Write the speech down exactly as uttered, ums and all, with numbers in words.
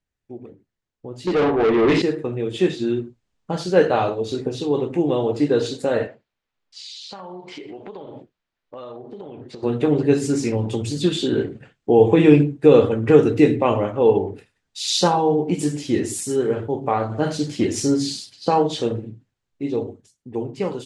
部门。我记得我有一些朋友确实他是在打螺丝，可是我的部门我记得是在烧铁，我不懂，呃，我不懂怎么用这个字形容。总之就是我会用一个很热的电棒，然后烧一只铁丝，然后把那只铁丝烧成一种熔掉的